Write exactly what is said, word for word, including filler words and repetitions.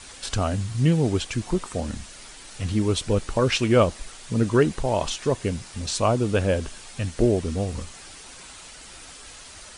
This time Numa was too quick for him, and he was but partially up when a great paw struck him on the side of the head and bowled him over.